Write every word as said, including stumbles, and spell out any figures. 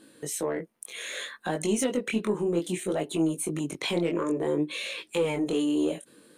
the sort. Uh, these are the people who make you feel like you need to be dependent on them, and they